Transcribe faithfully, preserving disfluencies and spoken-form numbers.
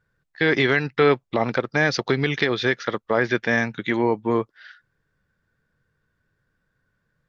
event plan करते हैं सब कोई मिलके, उसे एक सरप्राइज देते हैं, क्योंकि वो अब